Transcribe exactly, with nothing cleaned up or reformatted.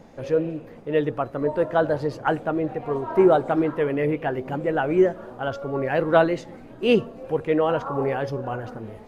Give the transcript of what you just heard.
La educación en el departamento de Caldas es altamente productiva, altamente benéfica, le cambia la vida a las comunidades rurales y, ¿por qué no, a las comunidades urbanas también?